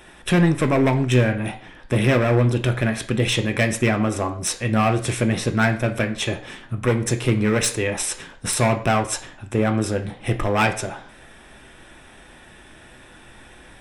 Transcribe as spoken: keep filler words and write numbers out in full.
Returning from a long journey, the hero undertook an expedition against the Amazons in order to finish the ninth adventure and bring to King Eurystheus the sword belt of the Amazon Hippolyta.